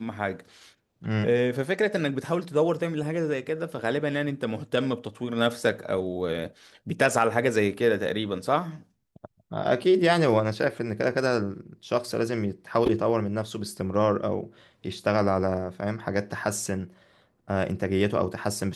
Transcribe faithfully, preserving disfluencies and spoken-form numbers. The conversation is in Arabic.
حاجه. امم. آه، ففكرة انك بتحاول تدور تعمل حاجة زي كده، فغالبا يعني انت مهتم بتطوير نفسك او آه، بتسعى لحاجة زي كده تقريبا، صح؟ اكيد يعني، وانا شايف ان كده كده الشخص لازم يحاول يطور من نفسه باستمرار، او يشتغل على فاهم حاجات تحسن آه، انتاجيته او تحسن